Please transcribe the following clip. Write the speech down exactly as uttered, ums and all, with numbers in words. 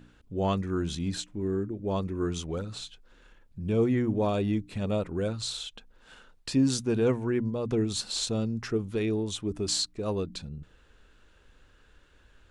Wanderers eastward, wanderers west, know you why you cannot rest? 'Tis that every mother's son travails with a skeleton.